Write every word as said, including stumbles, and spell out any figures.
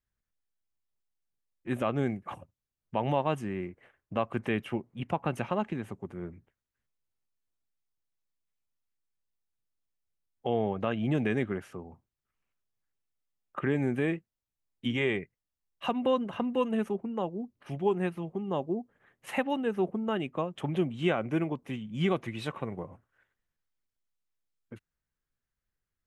이- 나는 막막하지. 나 그때 조, 입학한 지 한 학기 됐었거든. 어, 나 이 년 내내 그랬어. 그랬는데 이게 한 번, 한 번 해서 혼나고, 두 번 해서 혼나고, 세 번 해서 혼나니까 점점 이해 안 되는 것들이 이해가 되기 시작하는 거야.